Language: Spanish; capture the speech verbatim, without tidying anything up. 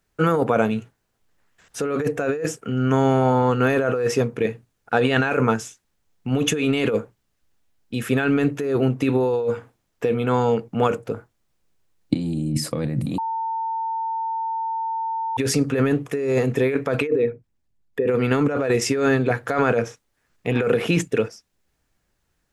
nuevo para mí. Solo que esta vez no, no era lo de siempre. Habían armas, mucho dinero y finalmente un tipo terminó muerto. Y sobre ti, Yo simplemente entregué el paquete, pero mi nombre apareció en las cámaras, en los registros.